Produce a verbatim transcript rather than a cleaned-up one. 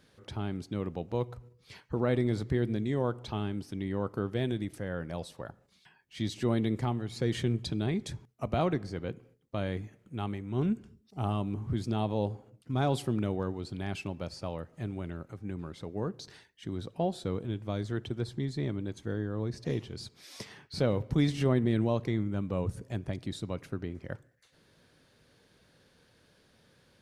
Times notable book. Her writing has appeared in the New York Times, the New Yorker, Vanity Fair, and elsewhere. She's joined in conversation tonight about Exhibit by Nami Mun, um, whose novel Miles from Nowhere was a national bestseller and winner of numerous awards. She was also an advisor to this museum in its very early stages. So please join me in welcoming them both, and thank you so much for being here.